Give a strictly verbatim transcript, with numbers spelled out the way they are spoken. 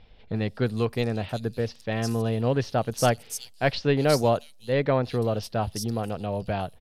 and they're good looking and they have the best family and all this stuff. It's like, actually, you know what? They're going through a lot of stuff that you might not know about.